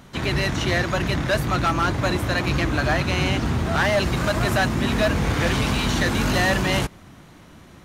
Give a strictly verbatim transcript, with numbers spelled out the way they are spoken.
के तहत शहर भर के दस मकामात पर इस तरह के कैंप लगाए गए हैं। आए अलखिदमत के साथ मिलकर गर्मी की शदीद लहर में